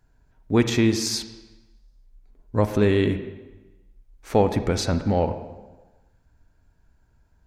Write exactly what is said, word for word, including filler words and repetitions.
which is roughly forty percent more.